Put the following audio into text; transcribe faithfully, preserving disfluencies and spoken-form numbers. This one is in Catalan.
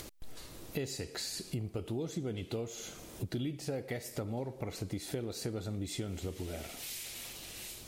Essex, impetuós i vanitós, utilitza aquest amor per satisfer les seves ambicions de poder.